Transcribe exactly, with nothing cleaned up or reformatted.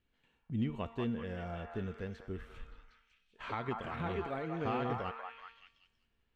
Vinivret, den er, den er dansk bøf. Hakkedrenge. Hakkedrenge. Hakkedrenge.